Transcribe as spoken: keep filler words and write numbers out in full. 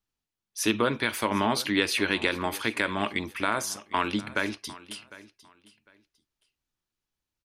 Ses bonnes performances lui assurent également fréquemment une place en Ligue baltique.